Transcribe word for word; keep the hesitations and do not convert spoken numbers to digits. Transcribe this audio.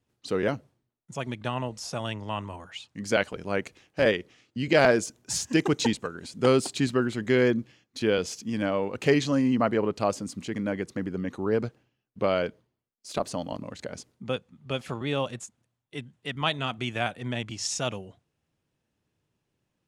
So, yeah. It's like McDonald's selling lawnmowers. Exactly. Like, hey, you guys stick with cheeseburgers. Those cheeseburgers are good. Just, you know, occasionally you might be able to toss in some chicken nuggets, maybe the McRib, but stop selling lawnmowers, guys. But but for real, it's it, it might not be that. It may be subtle.